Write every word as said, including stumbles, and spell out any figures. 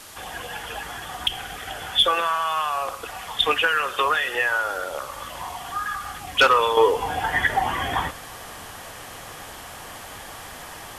想他从全省走那一年，这都。